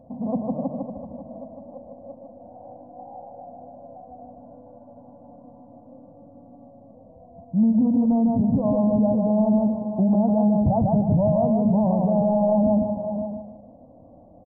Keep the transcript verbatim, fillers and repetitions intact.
میدونی من شایدم اومدم کف پای مادرم